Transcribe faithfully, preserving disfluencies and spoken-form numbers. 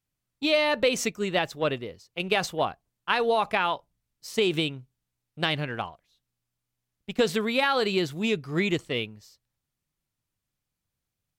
Yeah, basically that's what it is. And guess what? I walk out saving nine hundred dollars. Because the reality is we agree to things